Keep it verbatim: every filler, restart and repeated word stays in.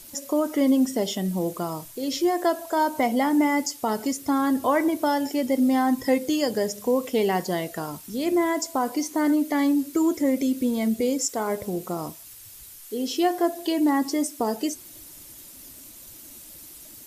Score training session होगा। Asia cup का पहला मैच पाकिस्तान और नेपाल के दरमियान तीस अगस्त को खेला जाएगा। ये मैच पाकिस्तानी टाइम दो तीस पी एम पे स्टार्ट होगा। एशिया कप के मैचेस पाकिस्तान